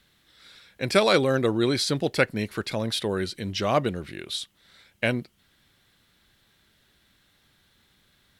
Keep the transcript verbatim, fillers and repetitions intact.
until I learned a really simple technique for telling stories in job interviews. And